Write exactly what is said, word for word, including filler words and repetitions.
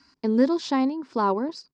and little shining flowers